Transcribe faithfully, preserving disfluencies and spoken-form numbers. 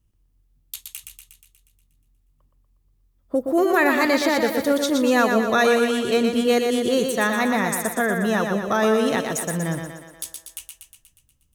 Hukumar Hana Sha da Fataucin Miyagun Ƙwayoyi N D L E A ta hana safarar miyagun ƙwayoyi a ƙasar nan.